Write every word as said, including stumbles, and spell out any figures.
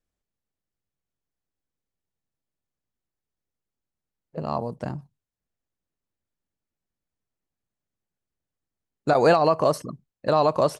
ايه العبط ده؟ لا، وايه العلاقه اصلا؟ ايه العلاقه اصلا؟